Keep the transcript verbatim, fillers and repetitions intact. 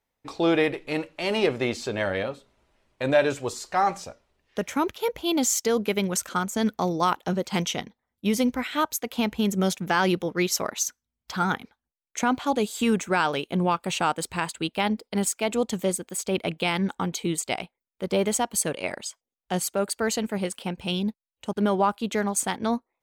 included in any of these scenarios, and that is Wisconsin. The Trump campaign is still giving Wisconsin a lot of attention, using perhaps the campaign's most valuable resource, time. Trump held a huge rally in Waukesha this past weekend and is scheduled to visit the state again on Tuesday, the day this episode airs. A spokesperson for his campaign told the Milwaukee Journal-Sentinel